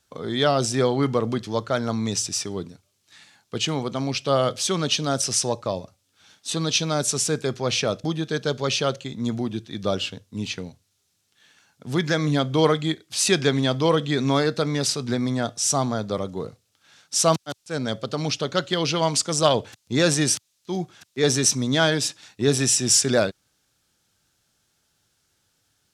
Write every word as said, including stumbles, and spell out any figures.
я сделал выбор быть в локальном месте сегодня. Почему? Потому что все начинается с локала. Все начинается с этой площадки. Будет этой площадки, не будет и дальше ничего. Вы для меня дороги, все для меня дороги, но это место для меня самое дорогое. Самое ценное, потому что, как я уже вам сказал, я здесь расту, я здесь меняюсь, я здесь исцеляюсь.